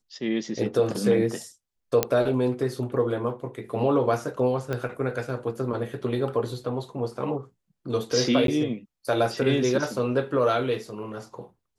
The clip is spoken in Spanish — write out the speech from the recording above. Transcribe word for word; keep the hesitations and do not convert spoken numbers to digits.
Sí, sí, sí, totalmente. Entonces, totalmente es un problema porque ¿cómo lo vas a, cómo vas a dejar que una casa de apuestas maneje tu liga? Por eso estamos como estamos, los tres países. O Sí, sea, las tres sí, sí, ligas sí. son deplorables, son un asco.